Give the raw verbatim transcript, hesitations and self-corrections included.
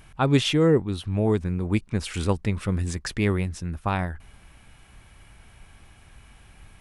I was sure it was more than the weakness resulting from his experience in the fire.